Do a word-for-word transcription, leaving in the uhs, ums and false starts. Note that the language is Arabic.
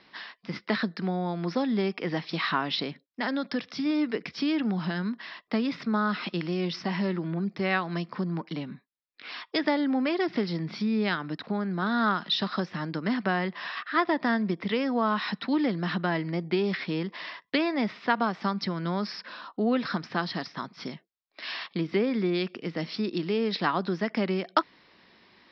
تستخدموا مُظلِّك إذا في حاجة، لإنه الترطيب كتير مهم تيسمح علاج سهل وممتع وما يكون مؤلم. إذا الممارسة الجنسية عم بتكون مع شخص عنده مهبل، عادة بتراوح طول المهبل من الداخل بين السبعة سنتي ونص والخمستاشر سنتي. لذلك إذا في علاج لعضو ذكري